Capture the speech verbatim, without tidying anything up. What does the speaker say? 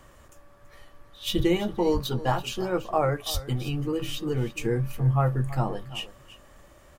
Shadea holds a Bachelor of Arts in English Literature from Harvard College.